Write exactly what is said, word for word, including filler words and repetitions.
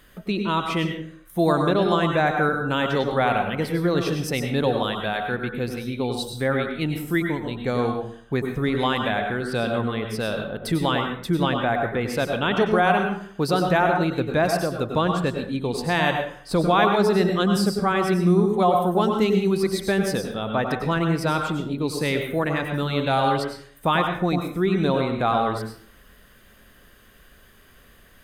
the option for middle linebacker Nigel Bradham. I guess we really shouldn't say middle linebacker because the Eagles very infrequently go with three linebackers. Uh, normally it's a, a two line two linebacker base set. But Nigel Bradham was undoubtedly the best of the bunch that the Eagles had. So why was it an unsurprising move? Well, for one thing, he was expensive. Uh, by declining his option, the Eagles saved four point five million dollars, five point three million dollars